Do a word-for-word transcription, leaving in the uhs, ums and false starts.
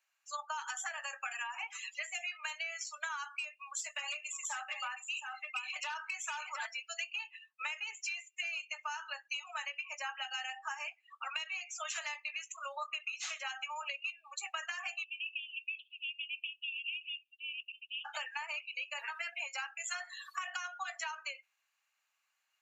का असर अगर पड़ रहा है, जैसे अभी मैंने सुना आपके मुझसे पहले किसी साहब ने बात की हिजाब के साथ होना चाहिए, तो देखिए मैं भी इस चीज से इत्तेफाक रखती हूँ, मैंने भी हिजाब लगा रखा है और मैं भी एक सोशल एक्टिविस्ट हूँ, लोगों के बीच में जाती हूँ, लेकिन मुझे पता है कि करना है कि नहीं करना, मैं अपने हिजाब के साथ हर काम को अंजाम दे